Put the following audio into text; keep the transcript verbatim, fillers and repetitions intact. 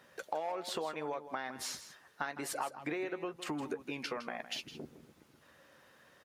all Sony Walkmans and is upgradable through the internet.